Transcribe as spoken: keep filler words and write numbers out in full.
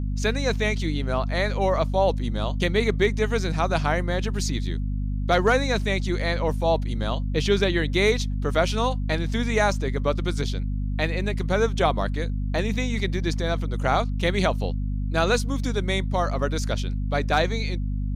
Sending a thank you email and or a follow-up email can make a big difference in how the hiring manager perceives you. By writing a thank you and or follow-up email, it shows that you're engaged, professional, and enthusiastic about the position. And in the competitive job market, anything you can do to stand out from the crowd can be helpful. Now let's move to the main part of our discussion by diving into